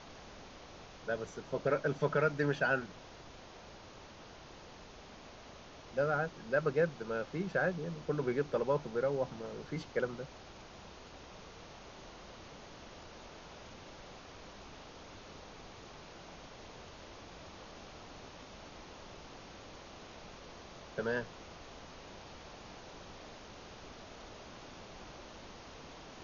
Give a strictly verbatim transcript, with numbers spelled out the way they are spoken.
لا بس الفقرات الفقرات دي مش عندي. لا بقى عادي. لا بجد ما فيش عادي يعني، كله بيجيب طلبات وبيروح، ما فيش الكلام ده. تمام.